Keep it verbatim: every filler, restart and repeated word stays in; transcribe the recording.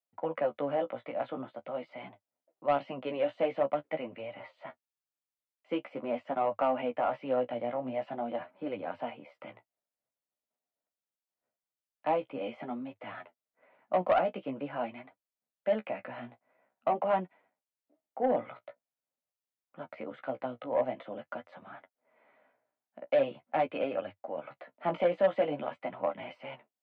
Kulkeutuu helposti asunnosta toiseen, varsinkin jos seisoo patterin vieressä. Siksi mies sanoo kauheita asioita ja rumia sanoja hiljaa sähisten. Äiti ei sano mitään. Onko äitikin vihainen? Pelkääkö hän? Onko hän kuollut? Lapsi uskaltautuu oven suulle katsomaan. Ei, äiti ei ole kuollut. Hän seisoo Selin lastenhuoneeseen.